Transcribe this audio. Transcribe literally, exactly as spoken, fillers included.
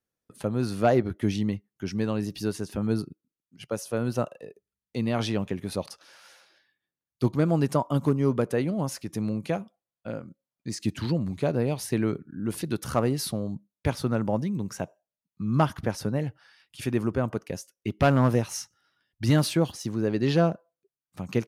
fameuse vibe que j'y mets, que je mets dans les épisodes, cette fameuse, je sais pas, cette fameuse énergie en quelque sorte. Donc même en étant inconnu au bataillon, hein, ce qui était mon cas, euh, et ce qui est toujours mon cas d'ailleurs, c'est le, le fait de travailler son personal branding, donc sa marque personnelle, qui fait développer un podcast, et pas l'inverse. Bien sûr, si vous avez déjà, enfin, quel,